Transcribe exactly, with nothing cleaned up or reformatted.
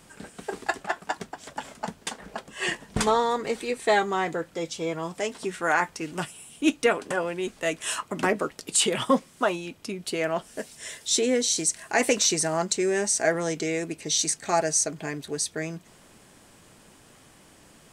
Mom, if you found my birthday channel, thank you for acting like you don't know anything. Or my birthday channel, my YouTube channel. She is, she's, I think she's on to us. I really do, because she's caught us sometimes whispering.